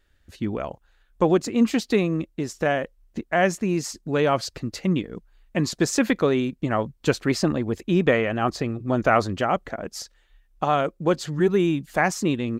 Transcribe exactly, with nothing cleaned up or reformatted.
if you will. But what's interesting is that the, as these layoffs continue, and specifically, you know, just recently with eBay announcing one thousand job cuts, uh, what's really fascinating